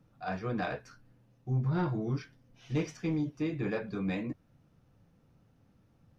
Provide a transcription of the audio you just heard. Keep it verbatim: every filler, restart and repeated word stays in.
à jaunâtre ou brun rouge l'extrémité de l'abdomen.